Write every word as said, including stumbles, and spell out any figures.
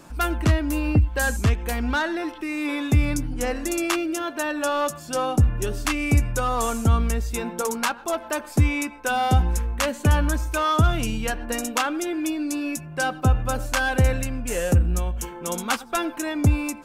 Pan cremitas, me cae mal el tilín y el niño del Oxxo. Diosito, no me siento una potaxita, que sano estoy y ya tengo a mi minita pa' pasar el invierno. No más pan cremita.